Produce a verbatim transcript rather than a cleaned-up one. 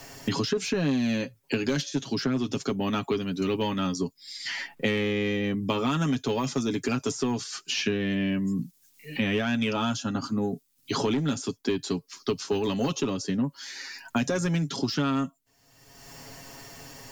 אני חושב שהרגשתי את התחושה הזאת דווקא בעונה הקודמת ולא בעונה הזו. ברן המטורף הזה לקראת הסוף, שהיה נראה שאנחנו יכולים לעשות טופ פור, למרות שלא עשינו, הייתה איזה מין תחושה